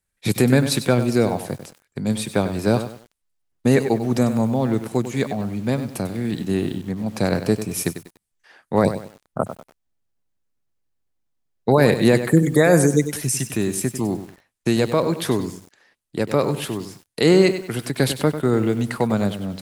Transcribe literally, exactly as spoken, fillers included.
J'étais même superviseur en fait. J'étais même superviseur. Mais au bout d'un moment, le produit en lui-même, t'as vu, il est, il est monté à la tête et c'est... Ouais. Ouais, il y a que le gaz et l'électricité, c'est tout. Il n'y a pas autre chose. Il n'y a pas autre chose. Et je te cache pas que le micromanagement